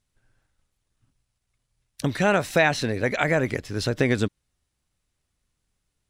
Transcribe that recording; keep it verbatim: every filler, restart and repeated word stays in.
I'm kind of fascinated. I, I got to get to this. I think it's a